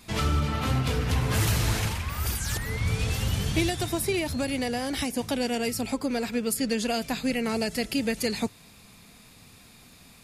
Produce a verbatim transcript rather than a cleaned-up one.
إلى تفاصيل أخبارنا الآن، حيث قرر رئيس الحكومة الحبيب الصيد إجراء تحوير على تركيبة الحكومة